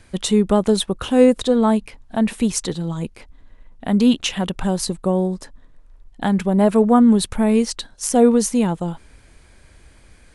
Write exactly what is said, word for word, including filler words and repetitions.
The two brothers were clothed alike and feasted alike, and each had a purse of gold, and whenever one was praised, so was the other.